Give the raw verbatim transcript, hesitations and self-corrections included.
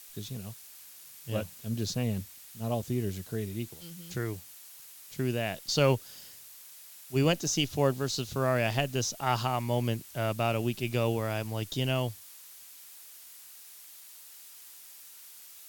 because, you know. Yeah. But I'm just saying, not all theaters are created equal. Mm-hmm. True. True that. So we went to see Ford versus Ferrari. I had this aha moment uh, about a week ago where I'm like, you know,